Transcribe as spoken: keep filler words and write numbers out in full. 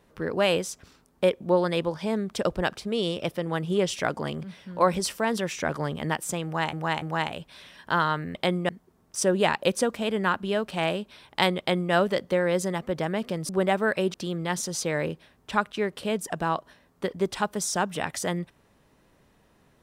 appropriate ways, it will enable him to open up to me if and when he is struggling mm-hmm. or his friends are struggling in that same way. way, way. Um, and so, yeah, it's okay to not be okay and, and know that there is an epidemic. And whenever age deemed necessary, talk to your kids about the, the toughest subjects. And